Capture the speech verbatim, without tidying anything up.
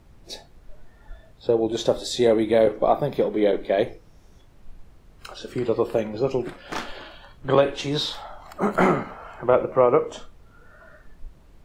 So we'll just have to see how we go, but I think it'll be okay. There's a few little things, little glitches about the product.